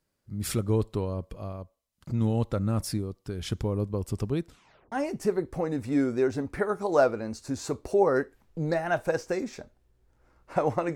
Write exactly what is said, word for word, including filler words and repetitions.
המפלגות או התנועות הנאציות שפועלות בארצות הברית. Scientific point of view, there's empirical evidence to support manifestation. I want to